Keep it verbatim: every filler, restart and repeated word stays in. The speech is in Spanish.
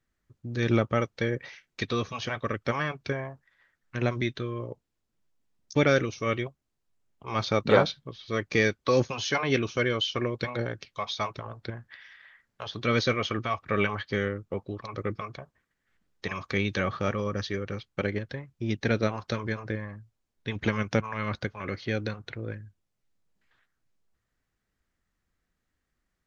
de la parte que todo funciona correctamente, en el ámbito fuera del usuario, más Ya. atrás, o sea, que todo funcione y el usuario solo tenga que constantemente. Nosotros a veces resolvemos problemas que ocurren de repente. Tenemos que ir a trabajar horas y horas para que esté. Y tratamos también de, de implementar nuevas tecnologías dentro de,